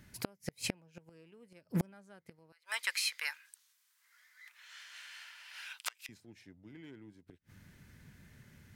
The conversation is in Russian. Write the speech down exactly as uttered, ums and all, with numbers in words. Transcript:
ситуации все мы живые люди, вы назад его возьмете к себе? Такие случаи были, люди